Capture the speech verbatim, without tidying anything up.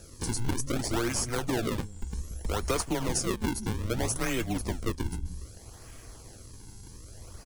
Šis pūstenis reizes nedomā, vai tas, ko mēs iegūstam, nemaz neiegūstam, protams.